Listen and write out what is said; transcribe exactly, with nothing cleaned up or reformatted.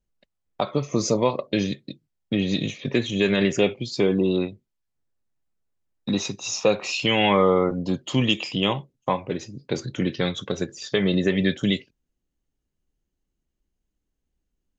Après, faut savoir, j- j- peut-être que j'analyserai plus euh, les, les satisfactions euh, de tous les clients. Enfin, pas les satis- parce que tous les clients ne sont pas satisfaits, mais les avis de tous les clients.